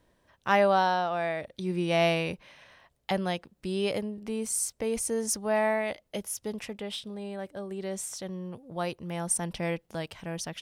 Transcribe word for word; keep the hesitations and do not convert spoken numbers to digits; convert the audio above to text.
Iowa or U V A and like be in these spaces where it's been traditionally like elitist and white male centered, like heterosexual